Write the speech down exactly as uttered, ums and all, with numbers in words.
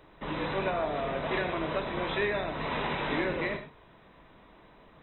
Intentó la tira de manotazo y no llega, primero que